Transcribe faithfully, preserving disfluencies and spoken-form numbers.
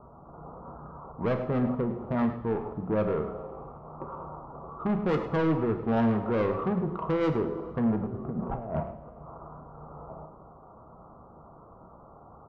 Let them take counsel together. Who foretold this long ago? Who declared it from the distant past?